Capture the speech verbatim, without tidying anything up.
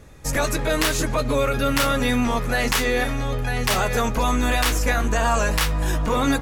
Искал тебя ночью по городу, но не мог найти. Потом помню рядом скандалы. Помню